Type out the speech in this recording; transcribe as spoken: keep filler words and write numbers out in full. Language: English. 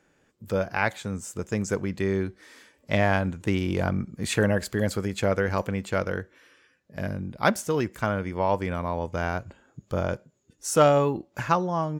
the actions, the things that we do, and the um, sharing our experience with each other, helping each other. And I'm still kind of evolving on all of that. But so how long